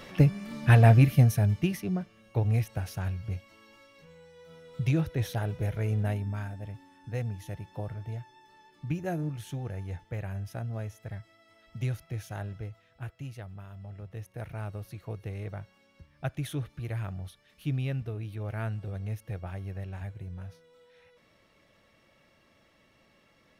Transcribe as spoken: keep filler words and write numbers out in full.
a la Virgen Santísima con esta salve. Dios te salve, Reina y Madre de misericordia, vida, dulzura y esperanza nuestra. Dios te salve, a ti llamamos los desterrados hijos de Eva, a ti suspiramos, gimiendo y llorando en este valle de lágrimas.